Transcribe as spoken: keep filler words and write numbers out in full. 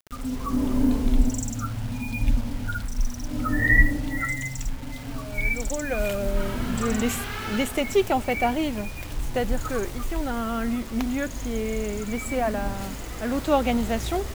Le rôle de l'esthétique en fait arrive. C'est-à-dire qu'ici on a un milieu qui est laissé à l'auto-organisation.